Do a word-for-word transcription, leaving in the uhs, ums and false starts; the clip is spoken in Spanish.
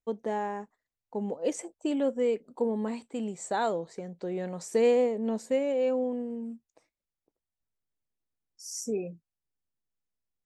bota, como ese estilo de, como más estilizado, siento yo, no sé, no sé, es un... Sí,